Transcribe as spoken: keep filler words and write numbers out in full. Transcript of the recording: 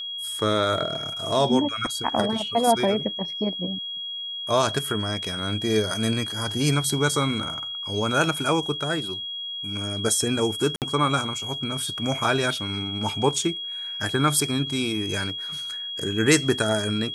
فا اه برضه عندك نفس حق الحاجات والله، حلوة الشخصيه. طريقة التفكير دي. اه هتفرق معاك يعني، انت يعني انك هتيجي نفسك مثلا، هو انا انا في الاول كنت عايزه، ما- بس ان لو فضلت مقتنع لا انا مش هحط لنفسي طموح عالي عشان ما احبطش، هتلاقي نفسك ان انت يعني الريت بتاع انك